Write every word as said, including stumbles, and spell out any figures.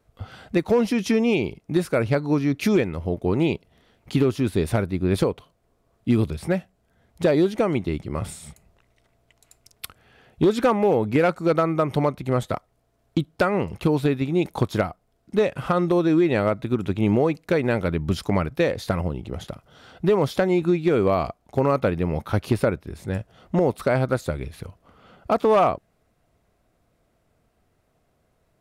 で、今週中に、ですからひゃくごじゅうきゅうえんの方向に軌道修正されていくでしょうということですね。じゃあよじかん見ていきます。よじかんも下落がだんだん止まってきました。一旦強制的にこちら。で、反動で上に上がってくるときにもう一回なんかでぶち込まれて下の方に行きました。でも下に行く勢いはこのあたりでもかき消されてですね、もう使い果たしたわけですよ。あとは、